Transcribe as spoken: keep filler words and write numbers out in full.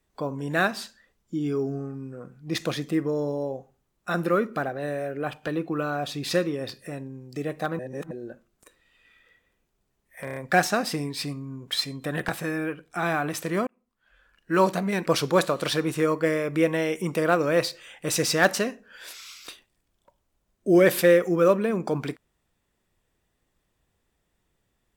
con mi N A S y un dispositivo Android para ver las películas y series en, directamente en, el, en casa sin, sin, sin tener que acceder al exterior. Luego también, por supuesto, otro servicio que viene integrado es S S H, U F W, un complicado